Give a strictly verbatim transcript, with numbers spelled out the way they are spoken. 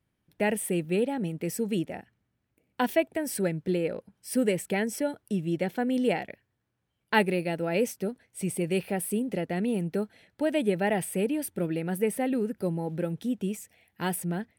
afectar severamente su vida. Afectan su empleo, su descanso y vida familiar. Agregado a esto, si se deja sin tratamiento, puede llevar a serios problemas de salud como bronquitis, asma,